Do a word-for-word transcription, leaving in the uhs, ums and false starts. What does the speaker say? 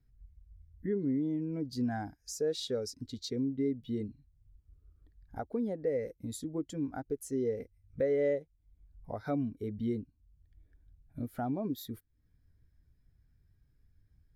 Wimuwii no gyina Seychelles nkyekyɛmu du abien. Akɔnya dɛ nsu botum apete yɛ bɛyɛ ɔha mu abien. Mframa mu su